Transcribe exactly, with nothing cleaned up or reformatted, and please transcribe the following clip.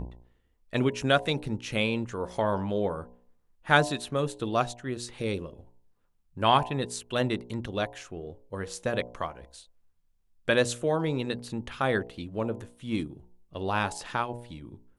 and which nothing can change or harm more, has its most illustrious halo, not in its splendid intellectual or aesthetic products, but as forming in its entirety one of the few, alas how few,